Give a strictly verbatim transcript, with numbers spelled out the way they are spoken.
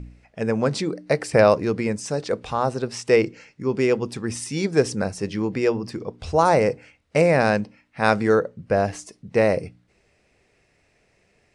And then once you exhale, you'll be in such a positive state. You will be able to receive this message. You will be able to apply it and have your best day.